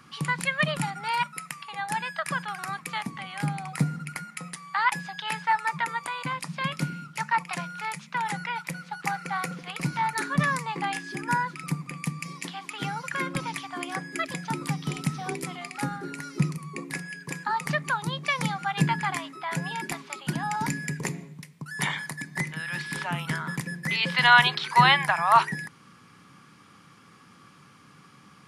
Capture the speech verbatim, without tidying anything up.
久しぶりだね。嫌われたかと思っちゃったよ。あ、初見さんまたまたいらっしゃい。よかったら通知登録、サポーター、Twitter のフォローお願いします。キャスよんかいめだけどやっぱりちょっと緊張するな。あ、ちょっとお兄ちゃんに呼ばれたから一旦ミュートするよ。うるさいな。リスナーに聞こえんだろ。